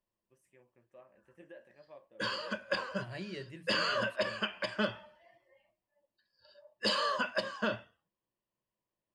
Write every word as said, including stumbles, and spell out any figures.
بص كده ممكن تقع، انت تبدا تخاف اكتر. هي دي الفكره.